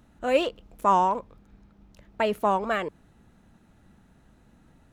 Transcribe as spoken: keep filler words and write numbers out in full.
เฮ้ยฟ้องไปฟ้องมัน